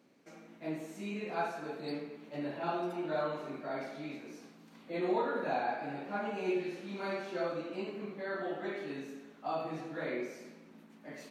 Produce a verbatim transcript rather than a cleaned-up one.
and seated us with him in the heavenly realms in Christ Jesus, in order that in the coming ages he might show the incomparable riches of his grace